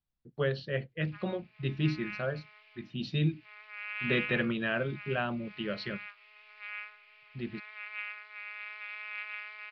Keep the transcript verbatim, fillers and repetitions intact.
Pues es, es como difícil, ¿sabes? Difícil determinar la motivación. Difícil.